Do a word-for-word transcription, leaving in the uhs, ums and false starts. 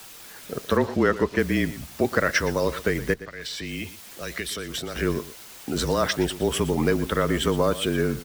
trochu ako keby pokračoval v tej depresii, aj keď sa ju snažil zvláštnym spôsobom neutralizovať.